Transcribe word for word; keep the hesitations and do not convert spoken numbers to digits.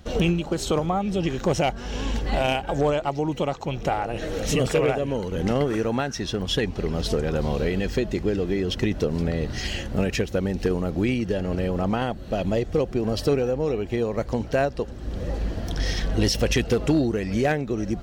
Quindi questo romanzo di che cosa eh, vuole, ha voluto raccontare? Una storia d'amore, no? I romanzi sono sempre una storia d'amore. In effetti quello che io ho scritto non è, non è certamente una guida, non è una mappa, ma è proprio una storia d'amore, perché io ho raccontato le sfaccettature, gli angoli di